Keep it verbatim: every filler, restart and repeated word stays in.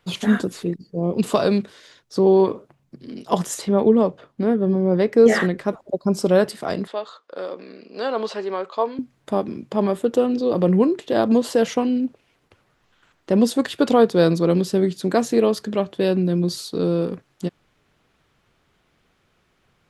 Das stimmt tatsächlich, ja. Und vor allem so mh, auch das Thema Urlaub, ne? Wenn man mal weg ist, so Ja, eine Katze, da kannst du relativ einfach, ähm, ne? Da muss halt jemand kommen, paar, paar Mal füttern, so. Aber ein Hund, der muss ja schon, der muss wirklich betreut werden, so. Der muss ja wirklich zum Gassi rausgebracht werden, der muss, äh, ja,